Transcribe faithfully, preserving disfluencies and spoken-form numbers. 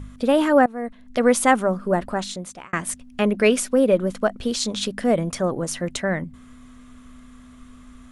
Today, however, there were several who had questions to ask, and Grace waited with what patience she could until it was her turn.